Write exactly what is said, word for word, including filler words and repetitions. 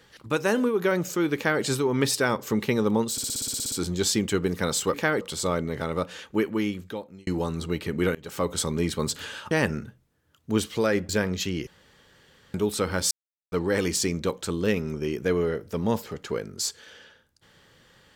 But then we were going through the characters that were missed out from King of the Monsters and just seemed to have been kind of swept character side and kind of a, we, we've got new ones. We can we don't need to focus on these ones. Jen was played Zhang Ji, and also has the rarely seen Doctor Ling. The they were the Mothra twins.